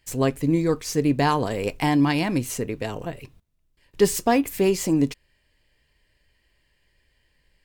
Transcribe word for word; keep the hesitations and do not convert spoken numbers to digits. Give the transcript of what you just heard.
like the New York City Ballet and Miami City Ballet. Despite facing the